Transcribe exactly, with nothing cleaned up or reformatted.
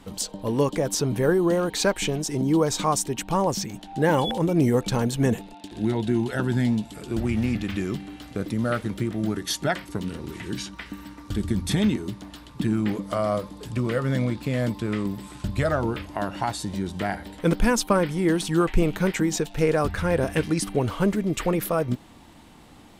A look at some very rare exceptions in U S hostage policy, now on the New York Times Minute. We'll do everything that we need to do, that the American people would expect from their leaders, to continue to uh, do everything we can to get our, our hostages back. In the past five years, European countries have paid al-Qaeda at least one hundred twenty-five